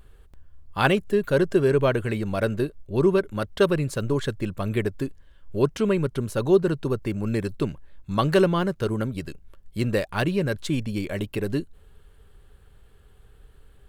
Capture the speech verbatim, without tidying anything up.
அனைத்து கருத்து வேறுபாடுகளையும் மறந்து, ஒருவர் மற்றவரின் சந்தோஷத்தில் பங்கெடுத்து, ஒற்றுமை மற்றும் சகோதரத்துவத்தை முன்னிறுத்தும் மங்கலமான தருணம் இது, இந்த அரிய நற்செய்தியை அளிக்கிறது.